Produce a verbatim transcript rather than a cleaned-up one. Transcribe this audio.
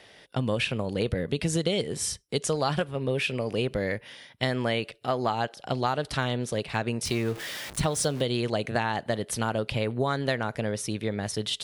emotional labor, because it is. It's a lot of emotional labor, and like a lot a lot of times like having to tell somebody like that that it's not okay. One, they're not going to receive your message